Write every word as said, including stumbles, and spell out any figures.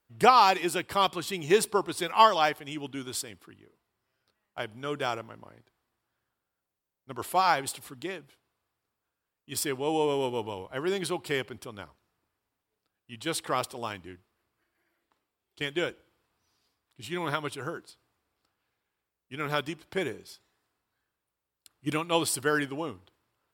God is accomplishing his purpose in our life, and he will do the same for you. I have no doubt in my mind. Number five is to forgive. You say, whoa, whoa, whoa, whoa, whoa, whoa. Everything's okay up until now. You just crossed a line, dude. Can't do it. Because you don't know how much it hurts. You don't know how deep the pit is. You don't know the severity of the wound.